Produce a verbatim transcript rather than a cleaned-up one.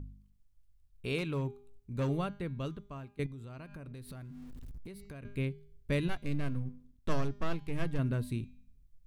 ਇਹ ਲੋਕ ਗਊਆਂ ਤੇ ਬਲਦ ਪਾਲ ਕੇ ਗੁਜ਼ਾਰਾ ਕਰਦੇ ਸਨ, ਇਸ ਕਰਕੇ ਪਹਿਲਾਂ ਇਹਨਾਂ ਨੂੰ ਧੌਲਪਾਲ ਕਿਹਾ ਜਾਂਦਾ ਸੀ।